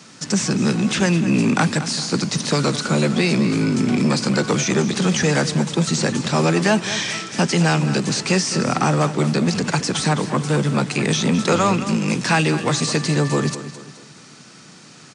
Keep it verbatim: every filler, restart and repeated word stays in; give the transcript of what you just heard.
ჩვენ აქაც ცოტათი ვცხოვრობთ ქალები იმასთან დაკავშირებით, რომ ჩვენ რაც მოგწონს ის არის მთავარი და საწინააღმდეგო სქესს არ ვაკვირდებით და კაცებს არ უყვართ ბევრი მაკიაჟი, იმიტომ რომ ქალი უყვარს ისეთი როგორიც